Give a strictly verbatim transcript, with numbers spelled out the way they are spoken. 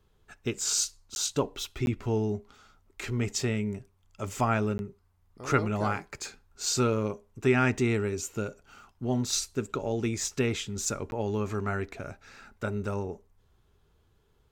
It s- stops people committing a violent oh, criminal okay. act. So the idea is that once they've got all these stations set up all over America, then they'll